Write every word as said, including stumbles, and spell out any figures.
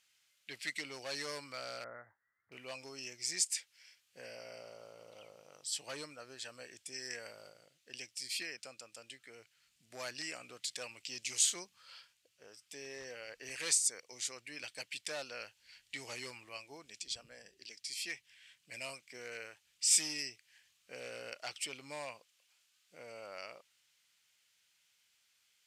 depuis que le royaume euh, de Luangoï existe, euh, ce royaume n'avait jamais été euh, électrifié, étant entendu que Boali, en d'autres termes, qui est Diosso, était euh, et reste aujourd'hui la capitale euh, du royaume Luango, n'était jamais électrifié. Maintenant que si euh, actuellement euh,